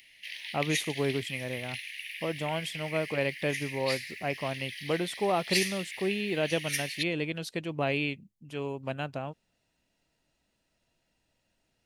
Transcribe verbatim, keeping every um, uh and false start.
अब इसको कोई कुछ नहीं करेगा। और जॉन स्नो का कैरेक्टर भी बहुत आइकॉनिक, बट उसको आखिरी में उसको ही राजा बनना चाहिए, लेकिन उसके जो भाई जो बना था